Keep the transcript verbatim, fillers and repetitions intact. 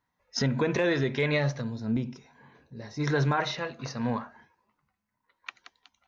Se encuentra desde Kenia hasta Mozambique, las Islas Marshall y Samoa.